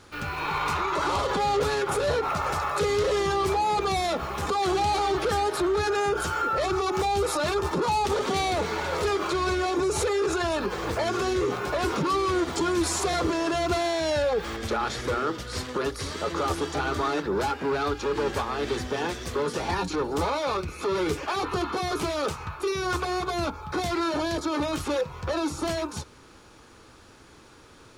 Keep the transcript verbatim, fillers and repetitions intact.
Josh Sturm sprints across the timeline, wrap around dribble behind his back, goes to Hatcher, long three, at the buzzer, dear mama, Carter Hatcher hits it, and it sends